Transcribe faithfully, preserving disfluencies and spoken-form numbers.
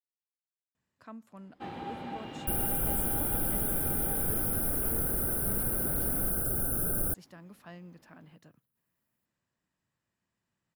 Kam von Algorithenwatch, dessen Kompetenz da wirklich gefehlt. Und ich finde nicht, dass die S P D sich da einen Gefallen getan hätte.